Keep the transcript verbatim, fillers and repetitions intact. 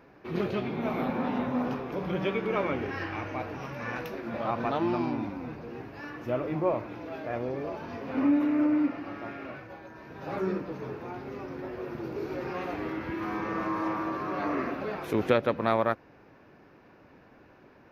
Grojoki berapa? Oh, grojoki berapa ya? Apa apa enam? Jaluk imbo. Sewu. Sudah ada penawaran.